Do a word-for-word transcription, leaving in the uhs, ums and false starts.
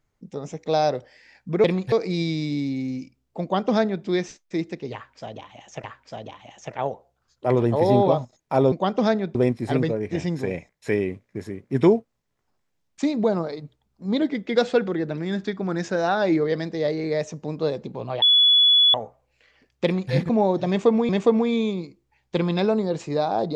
Entonces, claro. Bro, permiso, ¿y con cuántos años tú decidiste que ya, o sea, ya, ya, se acabó, o sea, ya, ya, se acabó? A los Se acabó. veinticinco, a los ¿Con cuántos años? A los veinticinco dije, veinticinco. sí, sí, sí, sí. ¿Y tú? Sí, bueno, eh, mira qué, qué casual, porque también estoy como en esa edad y obviamente ya llegué a ese punto de tipo, no, ya. Termi- es como, también fue muy, también fue muy, terminé la universidad,